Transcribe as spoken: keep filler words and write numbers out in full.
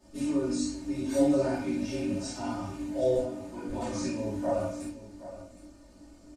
because the overlapping genes are all with one single product.